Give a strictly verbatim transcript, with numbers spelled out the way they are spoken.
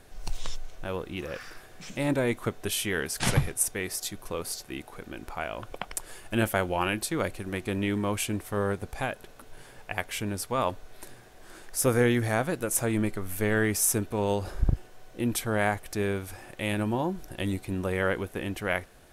I will eat it. And I equipped the shears because I hit space too close to the equipment pile. And if I wanted to, I could make a new motion for the pet action as well. So there you have it. That's how you make a very simple interactive animal, and you can layer it with the interact